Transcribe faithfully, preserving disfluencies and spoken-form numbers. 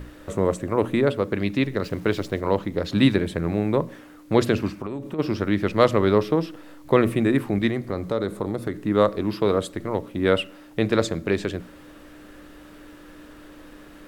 Las nuevas tecnologías va a permitir que las empresas tecnológicas líderes en el mundo muestren sus productos, sus servicios más novedosos, con el fin de difundir e implantar de forma efectiva el uso de las tecnologías entre las empresas.